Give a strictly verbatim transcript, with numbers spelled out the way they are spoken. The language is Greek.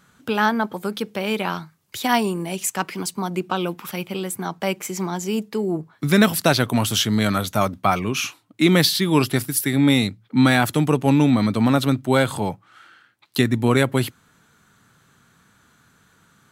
πλάνα από εδώ και πέρα ποια είναι? Έχεις κάποιον, ας πούμε, αντίπαλο που θα ήθελες να παίξεις μαζί του? Δεν έχω φτάσει ακόμα στο σημείο να ζητάω αντιπάλους. Είμαι σίγουρος ότι αυτή τη στιγμή με αυτόν που προπονούμε, με το management που έχω και την πορεία που έχει